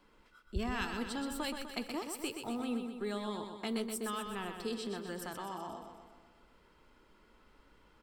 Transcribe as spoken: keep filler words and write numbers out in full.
Yeah, yeah, which I was like, like I guess the only real, and it's not an adaptation of this at all.